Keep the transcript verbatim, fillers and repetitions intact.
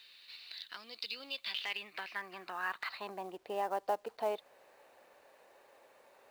А өнөөдөр юуны талаар энэ долооногийн дугаар гарах юм бэ гэдгийг яг одоо бид хоёр